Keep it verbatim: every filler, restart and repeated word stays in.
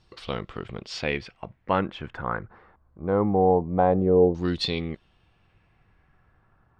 flow improvement. Saves a bunch of time. No more manual routing.